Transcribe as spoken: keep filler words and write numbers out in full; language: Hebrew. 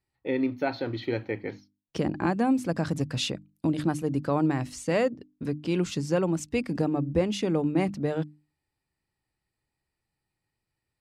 נמצא שם בשביל הטקס. כן, אדמס לקח את זה קשה. הוא נכנס לדיכאון מההפסד, וכאילו שזה לא מספיק, גם הבן שלו מת בערך